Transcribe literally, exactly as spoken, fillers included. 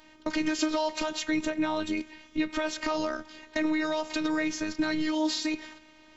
Okay, this is all touchscreen technology. You press color, and we are off to the races. Now you'll see...